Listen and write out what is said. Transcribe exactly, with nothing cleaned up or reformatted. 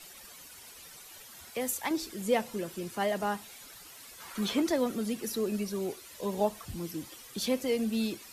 Er ist eigentlich sehr cool auf jeden Fall, aber die Hintergrundmusik ist so irgendwie so Rockmusik. Ich hätte irgendwie